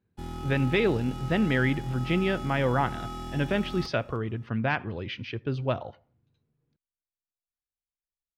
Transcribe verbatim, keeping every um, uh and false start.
Van Valen then married Virginia Majorana, and eventually separated from that relationship as well.